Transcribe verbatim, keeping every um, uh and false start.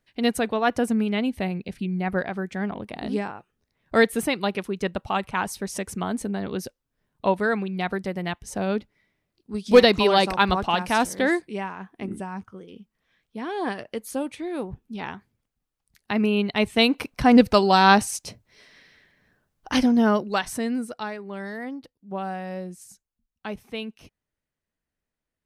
And it's like, well, that doesn't mean anything if you never ever journal again. Yeah. Or it's the same, like if we did the podcast for six months and then it was over and we never did an episode, we would I be like, I'm a podcaster? Yeah, exactly. Yeah, it's so true. Yeah. I mean, I think kind of the last, I don't know, lessons I learned was, I think